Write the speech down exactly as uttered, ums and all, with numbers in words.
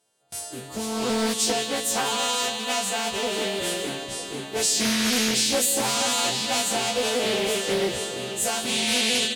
کوچه به تن نزده به شیشه سر نزده زمین